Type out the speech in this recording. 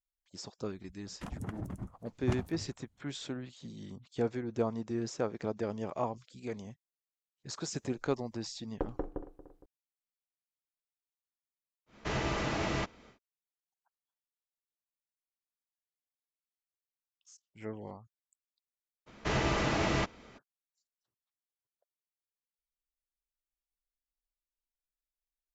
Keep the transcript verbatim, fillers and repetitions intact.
qui sortait avec les D L C du coup. En P V P, c'était plus celui qui, qui avait le dernier D L C avec la dernière arme qui gagnait. Est-ce que c'était le cas dans Destiny un? Je vois.